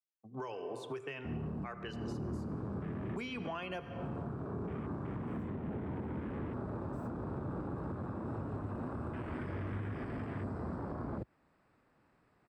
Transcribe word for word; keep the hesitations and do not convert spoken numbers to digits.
roles within our businesses, we wind up